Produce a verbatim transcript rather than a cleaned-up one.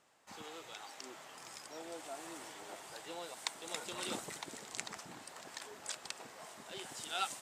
是不是本啊？嗯，那个咱们来芥末一个，芥末芥末就。哎，起来了。